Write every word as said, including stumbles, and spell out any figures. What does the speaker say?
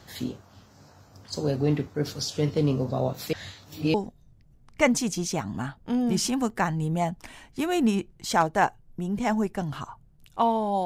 fear. So we're going to pray for strengthening of our faith. 更积极讲嘛，嗯，你幸福感里面，因为你晓得明天会更好哦。